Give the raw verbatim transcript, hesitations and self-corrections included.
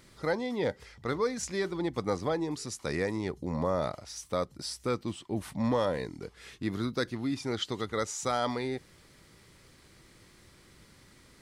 хранения провела исследование под названием «Состояние ума», «Status of Mind». И в результате выяснилось, что как раз самые